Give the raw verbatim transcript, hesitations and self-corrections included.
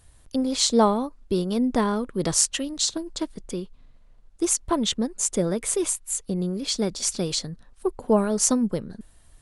English law being endowed with a strange longevity, this punishment still exists in English legislation for quarrelsome women.